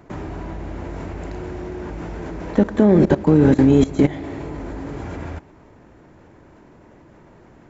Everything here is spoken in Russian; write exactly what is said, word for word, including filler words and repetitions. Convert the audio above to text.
так кто он такой возмездие?